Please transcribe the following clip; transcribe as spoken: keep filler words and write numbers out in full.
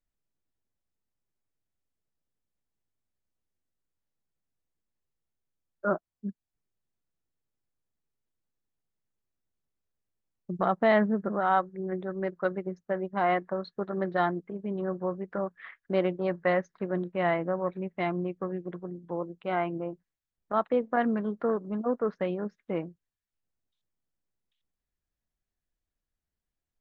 पापा ऐसे तो आपने जो मेरे को अभी रिश्ता दिखाया था उसको तो मैं जानती भी नहीं हूँ। वो भी तो मेरे लिए बेस्ट ही बन के आएगा। वो अपनी फैमिली को भी बिल्कुल बोल के आएंगे। तो आप एक बार मिल तो मिलो तो सही उससे।